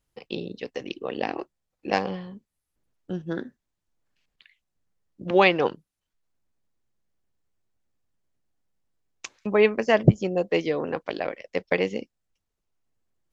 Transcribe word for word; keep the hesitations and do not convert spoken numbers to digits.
Y yo te digo la, la, ujú. Bueno, voy a empezar diciéndote yo una palabra, ¿te parece?